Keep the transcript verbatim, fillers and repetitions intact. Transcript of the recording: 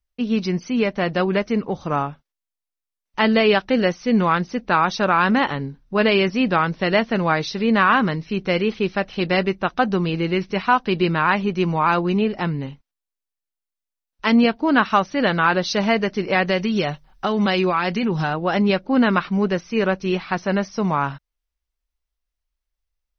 جنسية دولة أخرى. ألا يقل السن عن ستة عشر عاما، ولا يزيد عن ثلاثة وعشرين عاما في تاريخ فتح باب التقدم للالتحاق بمعاهد معاوني الأمن. أن يكون حاصلا على الشهادة الإعدادية أو ما يعادلها، وأن يكون محمود السيرة حسن السمعة.